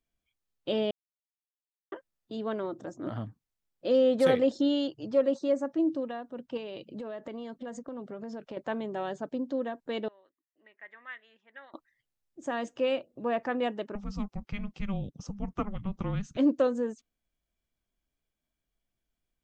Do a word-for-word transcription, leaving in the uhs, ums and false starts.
eh, y bueno, otras, ¿no? Ajá. Eh, yo Sí, elegí, yo elegí esa pintura porque yo había tenido clase con un profesor que también daba esa pintura, pero me cayó mal y dije, no, ¿sabes qué? Voy a cambiar de profesor porque no quiero soportarlo otra vez. Entonces,